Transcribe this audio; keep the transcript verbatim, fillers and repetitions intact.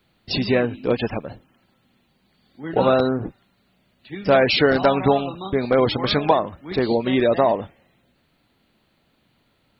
期间得知他们。我们在世人当中并没有什么声望，这个我们意料到了。